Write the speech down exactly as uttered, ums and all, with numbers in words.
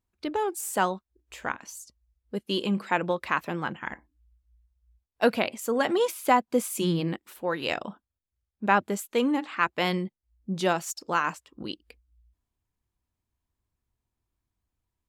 about self-trust with the incredible Catherine Lenhart. Okay, so let me set the scene for you about this thing that happened just last week.